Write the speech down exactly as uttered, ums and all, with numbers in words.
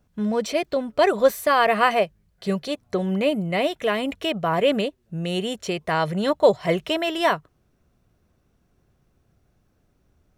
मुझे तुम पर गुस्सा आ रहा है क्योंकि तुमने नए क्लाइंट के बारे में मेरी चेतावनियों को हल्के में लिया।